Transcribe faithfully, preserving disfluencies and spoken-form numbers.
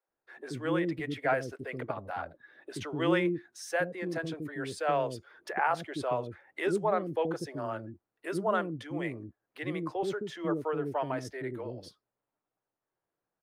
is really to get you guys to think about that, is to really set the intention for yourselves, to ask yourselves, is what I'm focusing on, is what I'm doing getting me closer to or further from my stated goals?